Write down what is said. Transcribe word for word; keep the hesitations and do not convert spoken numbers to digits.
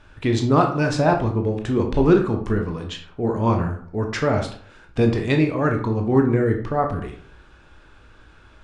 is not less applicable to a political privilege or honor or trust than to any article of ordinary property.